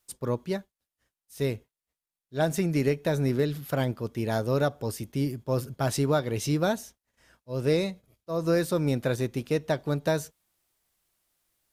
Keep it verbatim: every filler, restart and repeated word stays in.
propia. C. Lanza indirectas nivel francotiradora pasivo-agresivas. O D. Todo eso mientras etiqueta cuentas